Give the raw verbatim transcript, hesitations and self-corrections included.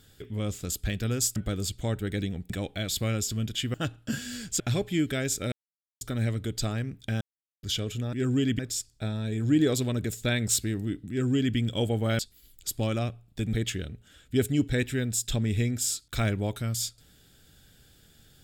worthless painter list by the support we're getting Go as well as the Vintage Evo. So I hope you guys are gonna have a good time and the show tonight. We are really I really also want to give thanks. We, we we are really being overwhelmed. Spoiler, didn't Patreon. We have new Patreons: Tommy Hinks, Kyle Walkers.